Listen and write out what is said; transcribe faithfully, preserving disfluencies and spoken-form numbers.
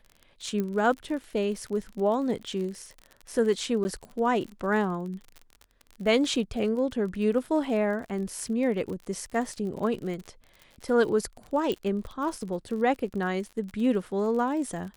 She rubbed her face with walnut juice so that she was quite brown. Then she tangled her beautiful hair and smeared it with disgusting ointment, till it was quite impossible to recognize the beautiful Eliza.